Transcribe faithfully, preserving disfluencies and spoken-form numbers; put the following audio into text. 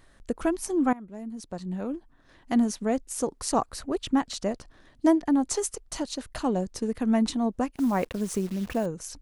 The crimson rambler in his buttonhole, and his red silk socks, which matched it, lent an artistic touch of colour to the conventional black and white of his evening clothes.